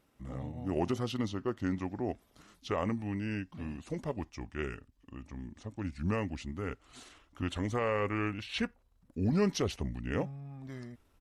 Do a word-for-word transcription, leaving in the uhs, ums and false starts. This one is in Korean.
네. 어. 어제 사실은 제가 개인적으로 제 아는 분이 그 송파구 쪽에 좀 사건이 유명한 곳인데 그 장사를 십오 년째 하시던 분이에요. 음, 네.